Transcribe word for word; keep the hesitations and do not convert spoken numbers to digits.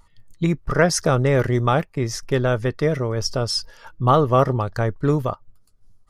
Li preskaŭ ne rimarkis, ke la vetero estas malvarma kaj pluva.